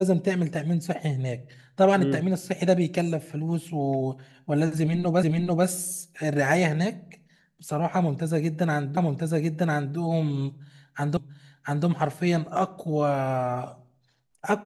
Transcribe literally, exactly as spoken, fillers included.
لازم تعمل تأمين صحي هناك. طبعا امم. التأمين الصحي ده بيكلف فلوس و... ولازم منه بس منه بس الرعاية هناك بصراحة ممتازة جدا. عندهم ممتازة جدا عندهم عندهم عندهم حرفيا أقوى